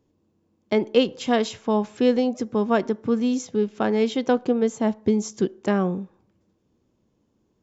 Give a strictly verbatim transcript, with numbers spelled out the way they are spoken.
an eighth charge for failing to provide the police with financial documents have been stood down